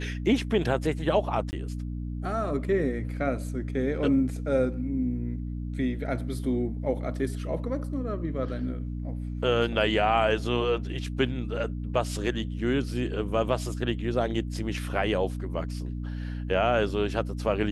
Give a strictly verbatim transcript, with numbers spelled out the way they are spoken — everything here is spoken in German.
Ich bin tatsächlich auch Atheist. Ah, okay, krass, okay. Und äh, wie, also bist du auch atheistisch aufgewachsen oder wie war deine Auf? Äh, naja, also ich bin, äh, was religiöse, äh, was das Religiöse angeht, ziemlich frei aufgewachsen. Ja, also ich hatte zwar religiöse